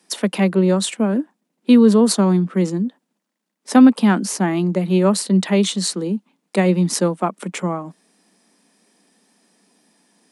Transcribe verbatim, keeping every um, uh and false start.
For Cagliostro, he was also imprisoned, some accounts saying that he ostentatiously gave himself up for trial.